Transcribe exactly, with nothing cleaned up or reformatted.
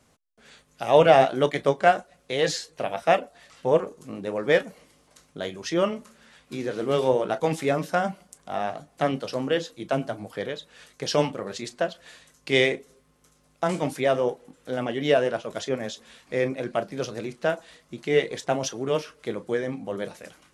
Ahora lo que toca es trabajar por devolver la ilusión y, desde luego, la confianza a tantos hombres y tantas mujeres que son progresistas, que han confiado en la mayoría de las ocasiones en el Partido Socialista y que estamos seguros que lo pueden volver a hacer.